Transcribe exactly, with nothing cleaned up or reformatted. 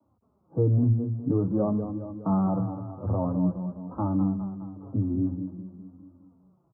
Hyn newyddion ar roedd pan hŷn.